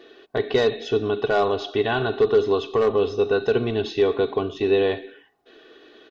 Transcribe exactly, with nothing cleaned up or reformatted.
Aquest sotmetrà l'aspirant a totes les proves de determinació que considere.